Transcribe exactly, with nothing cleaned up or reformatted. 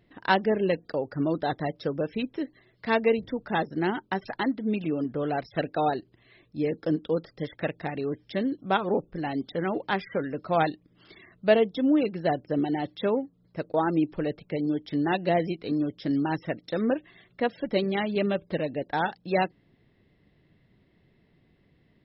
አገር ለቀው ከመውጣታቸው በፊት ከሀገሪቱ ካዝና አስራ አንድ ሚሊዮን ዶላር ሰርቀዋል። የቅንጦት ተሽከርካሪዎችን በአውሮፕላን ጭነው አሾልከዋል። በረጅሙ የግዛት ዘመናቸው ተቃዋሚ ፖለቲከኞችና ጋዜጠኞችን ማሰር ጭምር ከፍተኛ የመብት ረገጣ ያ